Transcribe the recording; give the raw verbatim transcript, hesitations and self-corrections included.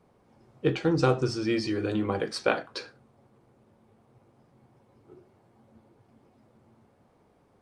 It turns out this is easier than you might expect.